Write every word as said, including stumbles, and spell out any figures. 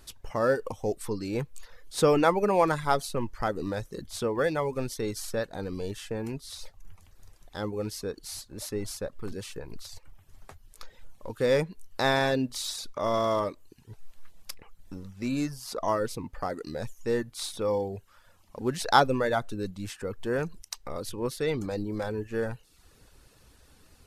part, hopefully. So now we're going to want to have some private methods. So right now we're going to say set animations, and we're going to set, say set positions. Okay, and uh, these are some private methods, so we'll just add them right after the destructor. Uh, so we'll say menu manager,